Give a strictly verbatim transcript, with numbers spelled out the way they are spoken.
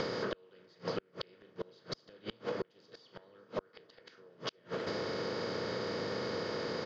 buildings include David Wilson's study, which is a smaller architectural gem.